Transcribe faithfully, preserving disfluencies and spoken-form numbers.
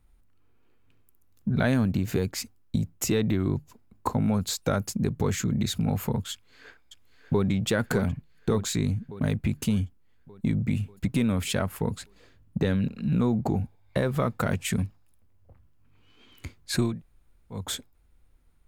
Lion dey vex, e tear the rope comot start dey pursue the small fox, but the jackal talk say, my pikin, you be pikin of sharp fox, dem no go ever catch you. So fox